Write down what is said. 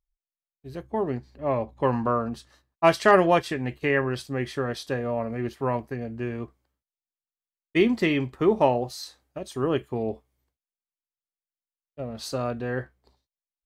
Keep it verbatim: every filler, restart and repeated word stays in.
Is that Corbin? Oh, Corbin Burns. I was trying to watch it in the camera just to make sure I stay on it. Maybe it's the wrong thing to do. Beam Team Pujols. That's really cool. On the side there.